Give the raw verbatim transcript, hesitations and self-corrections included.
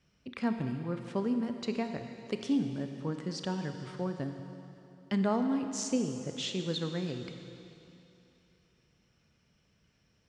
The company were fully met together. The king led forth his daughter before them, and all might see that she was arrayed